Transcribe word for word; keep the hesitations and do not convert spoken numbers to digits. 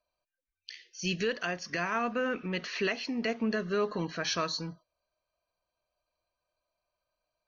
Sie wird als Garbe mit flächendeckender Wirkung verschossen.